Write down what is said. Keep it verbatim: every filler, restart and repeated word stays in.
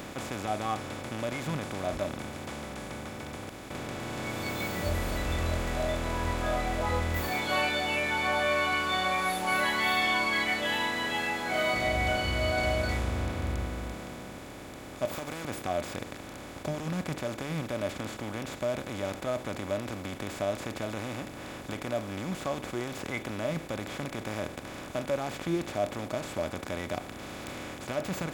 से ज़्यादा मरीजों ने तोड़ा दम। अब खबरें विस्तार से। कोरोना के चलते इंटरनेशनल स्टूडेंट्स पर यात्रा प्रतिबंध बीते साल से चल रहे हैं, लेकिन अब न्यू साउथ वेल्स एक नए परीक्षण के तहत अंतर्राष्ट्रीय छात्रों का स्वागत करेगा। राज्य सरकार